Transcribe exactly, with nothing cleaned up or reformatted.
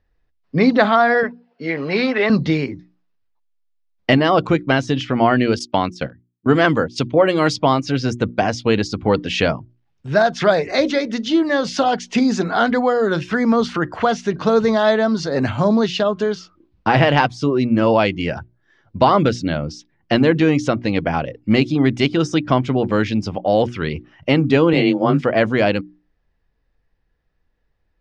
Need to hire? You need Indeed. And now a quick message from our newest sponsor. Remember, supporting our sponsors is the best way to support the show. That's right. A J, did you know socks, tees, and underwear are the three most requested clothing items in homeless shelters? I had absolutely no idea. Bombas knows, and they're doing something about it, making ridiculously comfortable versions of all three and donating one for every item.